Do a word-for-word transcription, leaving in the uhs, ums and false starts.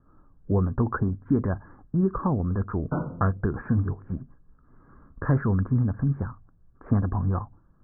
我们都可以借着依靠我们的主而得胜有余。开始我们今天的分享，亲爱的朋友，